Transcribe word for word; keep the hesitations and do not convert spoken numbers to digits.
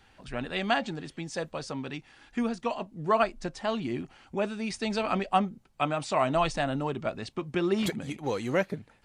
around it. They imagine that it's been said by somebody who has got a right to tell you whether these things are. I mean, I'm. I mean, I'm sorry. I know I sound annoyed about this, but believe me. You, what you reckon?